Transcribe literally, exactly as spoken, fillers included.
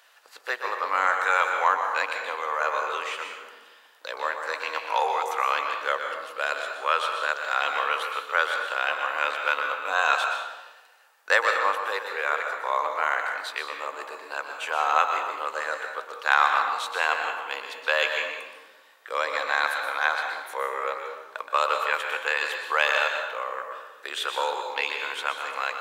The people of America weren't thinking of a revolution. They weren't thinking of overthrowing the government as bad as it was at that time, or as at the present time, or has been in the past. They were the most patriotic of all Americans, even though they didn't have a job, even though they had to put the town on the stem, which means begging, going in after and asking for a, a bud of yesterday's bread, or a piece of old meat, or something like that.